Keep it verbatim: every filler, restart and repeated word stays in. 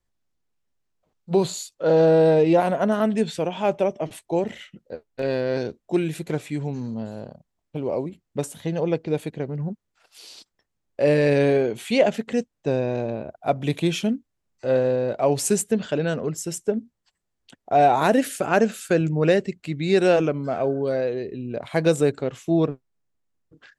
بص، آه يعني انا عندي بصراحه ثلاث افكار. آه كل فكره فيهم آه حلوه قوي، بس خليني اقول لك كده فكره منهم. آه في فكره ابلكيشن، آه او سيستم، خلينا نقول سيستم. آه عارف عارف المولات الكبيره، لما او آه، حاجه زي كارفور